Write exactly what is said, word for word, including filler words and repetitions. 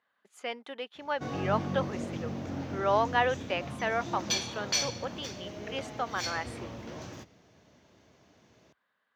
চেণ্টটো দেখি মই বিৰক্ত হৈছিলোঁ। ৰং আৰু টেক্সচাৰৰ সংমিশ্ৰণটো অতি নিকৃষ্ট মানৰ আছিল।